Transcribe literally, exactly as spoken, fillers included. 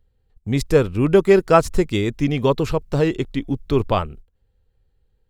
Mister রুডকের কাছ থেকে তিনি গত সপ্তাহে একটি উত্তর পান।